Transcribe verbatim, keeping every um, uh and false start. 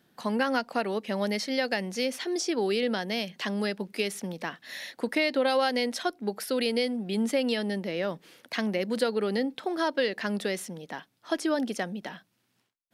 건강 악화로 병원에 실려간 지 삼십오 일 만에 당무에 복귀했습니다. 국회에 돌아와 낸 첫 목소리는 민생이었는데요. 당 내부적으로는 통합을 강조했습니다. 허지원 기자입니다.